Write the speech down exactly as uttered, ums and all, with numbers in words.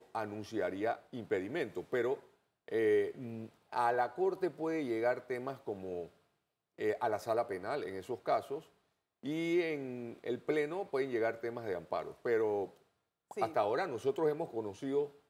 anunciaría impedimento, pero eh, a la Corte puede llegar temas como eh, a la sala penal en esos casos, y en el Pleno pueden llegar temas de amparo, pero sí. hasta ahora nosotros hemos conocido